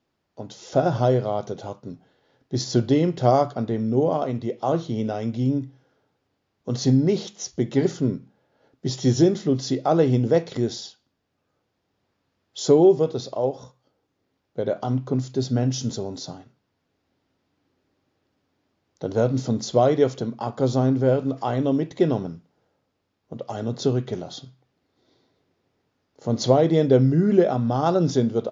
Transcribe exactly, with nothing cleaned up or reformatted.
und verheiratet hatten, bis zu dem Tag, an dem Noah in die Arche hineinging und sie nichts begriffen, bis die Sintflut sie alle hinwegriss. So wird es auch bei der Ankunft des Menschensohns sein. Dann werden von zwei, die auf dem Acker sein werden, einer mitgenommen und einer zurückgelassen. Von zwei, die in der Mühle am Mahlen sind, wird